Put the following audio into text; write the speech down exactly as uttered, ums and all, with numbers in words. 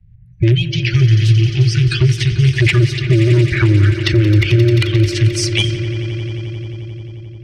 Many decoders will also constantly adjust minimum power to maintain constant speed.